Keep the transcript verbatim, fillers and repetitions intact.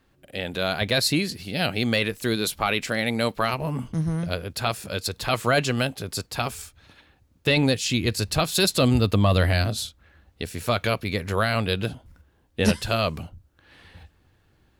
And uh, I guess he's, you know, he made it through this potty training, no problem. Mm-hmm. Uh, a tough, it's a tough regiment. It's a tough thing that she, it's a tough system that the mother has. If you fuck up, you get drowned in a tub.